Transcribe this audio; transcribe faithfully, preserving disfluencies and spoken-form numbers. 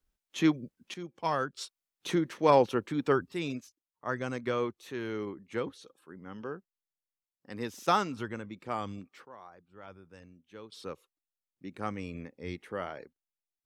two two parts, two twelfths or two thirteenths are going to go to Joseph, remember? And his sons are going to become tribes rather than Joseph becoming a tribe.